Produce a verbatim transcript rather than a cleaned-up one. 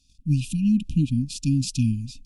We followed Peter downstairs.